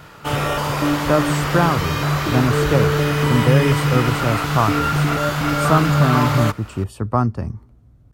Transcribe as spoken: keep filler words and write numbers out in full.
Ducks sprouted, then escaped, from various oversized pockets, some carrying handkerchiefs or bunting.